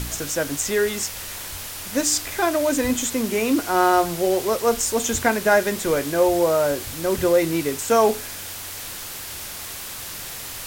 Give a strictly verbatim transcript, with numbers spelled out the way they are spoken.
Best of seven series. This kind of was an interesting game. Um, well, let, let's let's just kind of dive into it. No uh, no delay needed. So